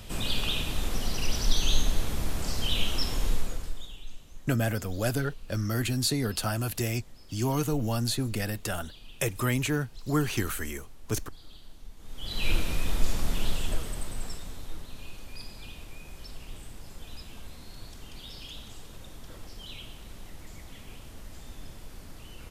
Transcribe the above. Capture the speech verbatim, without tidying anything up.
No matter the weather, emergency, or time of day, you're the ones who get it done. At Grainger, we're here for you with...